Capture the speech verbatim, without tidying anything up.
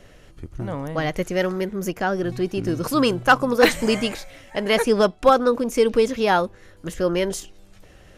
Não é? Olha, até tiveram um momento musical gratuito e tudo. Resumindo, tal como os outros políticos, André Silva pode não conhecer o país real, mas pelo menos